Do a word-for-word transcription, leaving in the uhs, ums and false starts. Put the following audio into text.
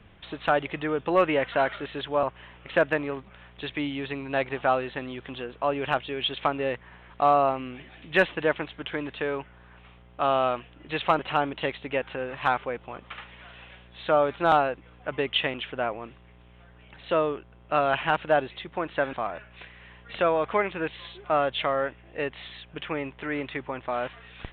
opposite side, you could do it below the x-axis as well, except then you'll just be using the negative values, and you can just, all you would have to do is just find the, um, just the difference between the two, uh, just find the time it takes to get to halfway point. So it's not a big change for that one. So uh, half of that is two point seven five. So according to this uh, chart, it's between three and two point five.